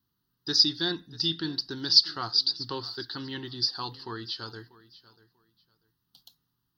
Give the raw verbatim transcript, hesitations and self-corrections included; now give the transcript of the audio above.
This event deepened the mistrust both the communities held for each other.